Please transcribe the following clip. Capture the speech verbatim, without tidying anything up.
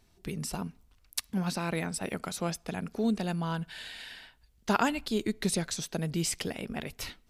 pinsa, oma sarjansa, joka suosittelen kuuntelemaan. Tai ainakin ykkösjaksosta ne disclaimerit.